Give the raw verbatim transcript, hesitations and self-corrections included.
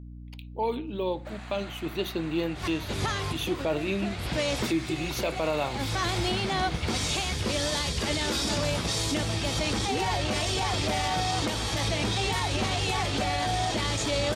Hoy lo ocupan sus descendientes y su jardín se utiliza para danza.